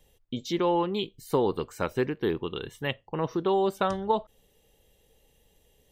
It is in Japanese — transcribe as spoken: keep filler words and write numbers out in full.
一郎に相続させるということですね。この不動産を